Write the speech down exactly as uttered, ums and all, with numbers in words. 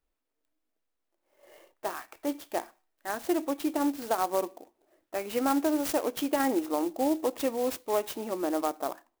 Tak, teďka já si dopočítám tu závorku. Takže mám tam zase odčítání zlomků, potřebuju společného jmenovatele.